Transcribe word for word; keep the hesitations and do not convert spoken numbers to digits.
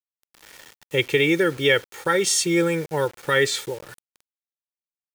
It could either be a price ceiling or a price floor.